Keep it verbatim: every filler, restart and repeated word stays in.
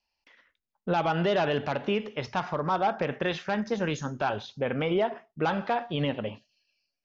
La bandera del partit està formada per tres franges horitzontals: vermella, blanca i negre.